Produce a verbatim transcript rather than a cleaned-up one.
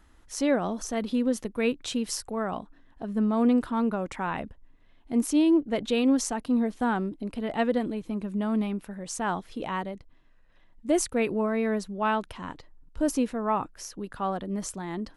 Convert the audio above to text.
Cyril said he was the great chief squirrel of the Moaning Congo tribe, and seeing that Jane was sucking her thumb and could evidently think of no name for herself, he added, "This great warrior is Wildcat, Pussy for Rocks, we call it in this land,